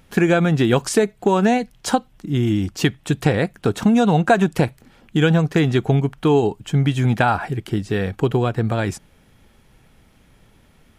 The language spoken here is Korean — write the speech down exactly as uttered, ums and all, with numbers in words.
들어가면 이제 역세권의 첫 이 집 주택 또 청년 원가 주택 이런 형태의 이제 공급도 준비 중이다. 이렇게 이제 보도가 된 바가 있습니다.